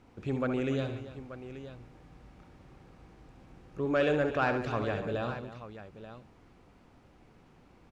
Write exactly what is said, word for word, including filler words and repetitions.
พิมพ์วันนี้หรือยังพิมพ์วันนี้หรือยังรู้ไหมเรื่องนั้นกลายเป็นข่าวใหญ่ไปแล้ว